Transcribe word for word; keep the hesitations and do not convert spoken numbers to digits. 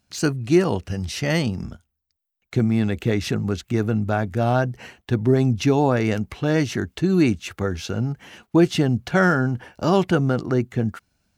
of guilt and shame. Communication was given by God to bring joy and pleasure to each person, which in turn ultimately contributed